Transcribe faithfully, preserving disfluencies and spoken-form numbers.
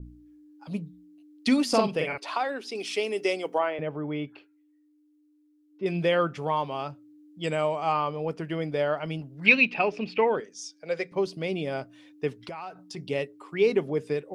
I mean, do something. I'm tired of seeing Shane and Daniel Bryan every week in their drama, you know, um, and what they're doing there. I mean, really tell some stories. And I think post-Mania, they've got to get creative with it.